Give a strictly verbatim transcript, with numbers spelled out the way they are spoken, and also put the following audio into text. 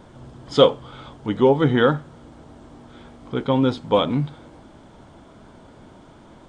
So we go over here, click on this button,